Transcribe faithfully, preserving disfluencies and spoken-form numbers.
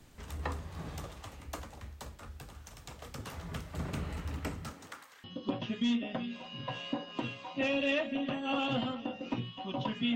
कुछ भी नहीं तेरे बिना हम कुछ भी